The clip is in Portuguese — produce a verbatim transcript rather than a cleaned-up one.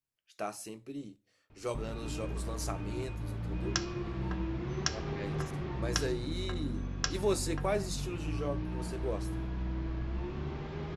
Está sempre jogando os jogos, lançamentos, entendeu? Mas aí. E você, quais estilos de jogo que você gosta?